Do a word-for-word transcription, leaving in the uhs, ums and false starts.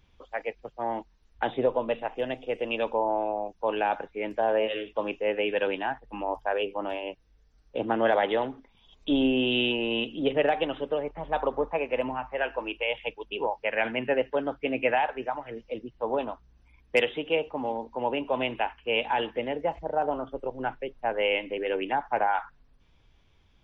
O sea que estos son han sido conversaciones que he tenido con, con la presidenta del comité de Iberovinar, que como sabéis, bueno, es, es Manuela Bayón. Y, y es verdad que nosotros esta es la propuesta que queremos hacer al comité ejecutivo, que realmente después nos tiene que dar, digamos, el, el visto bueno. Pero sí que es como, como bien comentas, que al tener ya cerrado nosotros una fecha de, de Iberovinar para